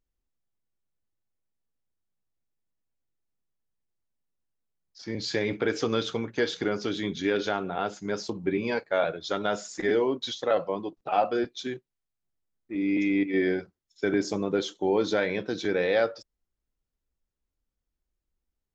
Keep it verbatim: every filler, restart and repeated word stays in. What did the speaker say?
Sim, é impressionante como que as crianças hoje em dia já nascem. Minha sobrinha, cara, já nasceu destravando o tablet e selecionando as coisas, já entra direto.